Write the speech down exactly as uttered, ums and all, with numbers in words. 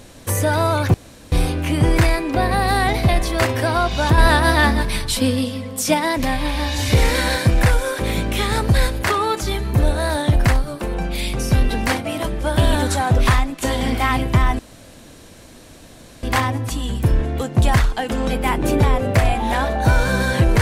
그냥 말해줘 거봐 쉽잖아 자꾸 가만 보지 말고 손 좀 내밀어봐 이도 저도 아는 티 나는 아는 나는 티 웃겨 얼굴에 다 티나는데 너